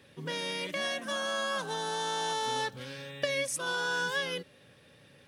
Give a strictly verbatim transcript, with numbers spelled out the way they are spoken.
Maidenhood Baseline.